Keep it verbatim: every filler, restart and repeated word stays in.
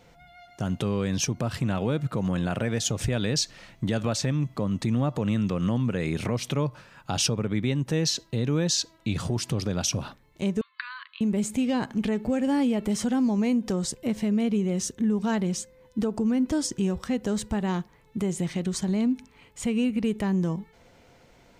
Tanto en su página web como en las redes sociales, Yad Vashem continúa poniendo nombre y rostro a sobrevivientes, héroes y justos de la Shoah. Educa, investiga, recuerda y atesora momentos, efemérides, lugares, documentos y objetos para, desde Jerusalén, seguir gritando